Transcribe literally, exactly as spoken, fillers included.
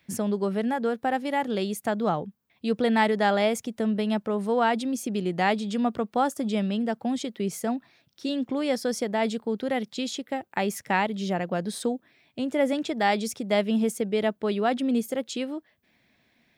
ação do governador para virar lei estadual. E o plenário da Alesc também aprovou a admissibilidade de uma proposta de emenda à Constituição que inclui a Sociedade de Cultura Artística, a SCAR, de Jaraguá do Sul, entre as entidades que devem receber apoio administrativo